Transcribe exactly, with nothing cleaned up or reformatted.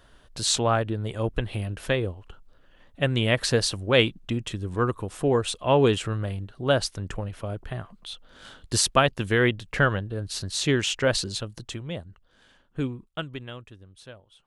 to slide in the open hand failed, and the excess of weight due to the vertical force always remained less than twenty-five pounds, despite the very determined and sincere stresses of the two men, who, unbeknown to themselves,